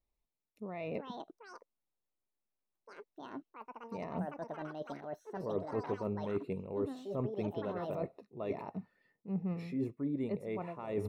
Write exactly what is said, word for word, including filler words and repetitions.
Right. Right. Yeah. Or a book of unmaking or something. Or a book of unmaking or mm-hmm. something to that effect. Like, yeah. mm-hmm. she's reading it's a hive